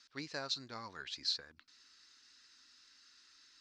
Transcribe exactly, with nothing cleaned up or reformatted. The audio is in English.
Three thousand dollars, he said.